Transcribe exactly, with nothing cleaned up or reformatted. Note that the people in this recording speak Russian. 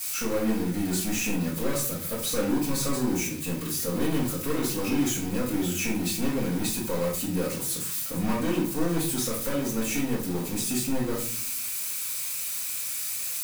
шеловины в виде смещения пласта абсолютно созвучны тем представлениям, которые сложились у меня при изучении снега на месте палатки дятловцев. В модели полностью совпали значения плотности снега,